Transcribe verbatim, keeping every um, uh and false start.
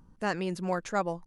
That means more trouble.